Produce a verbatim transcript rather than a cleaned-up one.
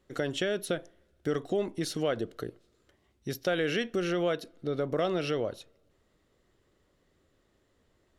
кончаются пирком и свадебкой. И стали жить-поживать, да добра наживать.